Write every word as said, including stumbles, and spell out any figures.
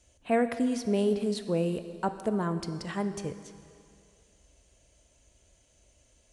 Heracles made his way up the mountain to hunt it.